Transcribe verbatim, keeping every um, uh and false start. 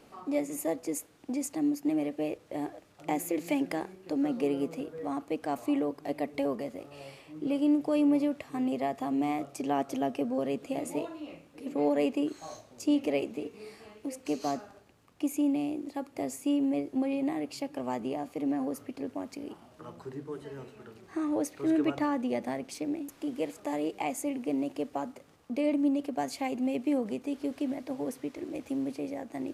जैसे सर जिस जिस टाइम उसने मेरे पे एसिड फेंका तो मैं गिर गई थी। वहाँ पे काफ़ी लोग इकट्ठे हो गए थे, लेकिन कोई मुझे उठा नहीं रहा था। मैं चिल्ला चिल्ला के बोल रही थी, ऐसे रो रही थी, चीख रही थी। उसके बाद किसी ने जबरदस्ती मुझे ना रिक्शा करवा दिया, फिर मैं हॉस्पिटल पहुंच गई। आप खुद ही पहुंच गए हॉस्पिटल? हाँ, हॉस्पिटल में बिठा दिया था रिक्शे में। कि गिरफ्तारी एसिड गिरने के बाद डेढ़ महीने के बाद शायद मैं भी हो गई थी, क्योंकि मैं तो हॉस्पिटल में थी, मुझे ज़्यादा नहीं